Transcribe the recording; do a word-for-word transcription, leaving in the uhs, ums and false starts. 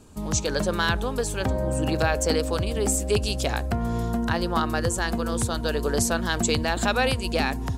مشکلات مردم به صورت حضوری و تلفنی رسیدگی کرد. علی محمد زنگون استاندار گلستان همچنین در خبری دیگر